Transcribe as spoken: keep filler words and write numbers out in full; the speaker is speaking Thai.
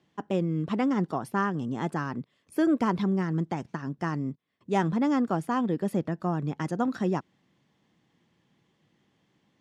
เป็นพนักงานก่อสร้างอย่างเงี้ยอาจารย์ซึ่งการทำงานมันแตกต่างกันอย่างพนักงานก่อสร้างหรือเกษตรกรเนี่ยอาจจะต้องขยับ